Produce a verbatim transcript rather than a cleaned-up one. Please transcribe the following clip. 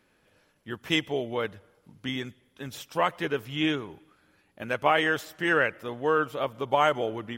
Your people would be in, instructed of you, and that by your Spirit the words of the Bible would be